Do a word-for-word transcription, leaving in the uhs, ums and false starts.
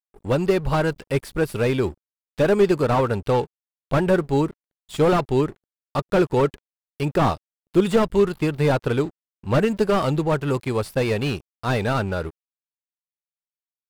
Vande Bharat express రైలు తెరమీదకు రావడంతో పంఢర్పూర్, షోలాపూర్, అక్కల్కోట్, ఇంకా తుల్జాపూర్ తీర్థయాత్రలు మరింతగా అందుబాటులోకి వస్తాయని ఆయన అన్నారు.